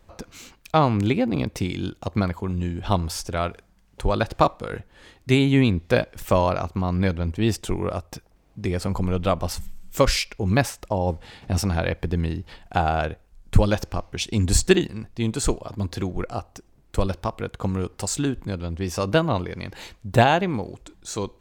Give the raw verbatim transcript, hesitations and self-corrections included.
Anledningen till att människor nu hamstrar toalettpapper, det är ju inte för att man nödvändigtvis tror att det som kommer att drabbas först och mest av en sån här epidemi är toalettpappersindustrin. Det är ju inte så att man tror att toalettpappret kommer att ta slut nödvändigtvis av den anledningen. Däremot så